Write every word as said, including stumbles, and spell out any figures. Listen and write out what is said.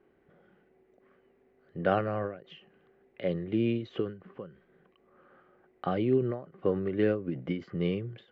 Danaraj and Lee Shu Fen. Are you not familiar with these names?